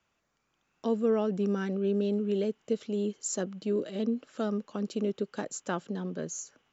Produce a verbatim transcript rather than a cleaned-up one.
overall demand remained relatively subdued and firms continued to cut staff numbers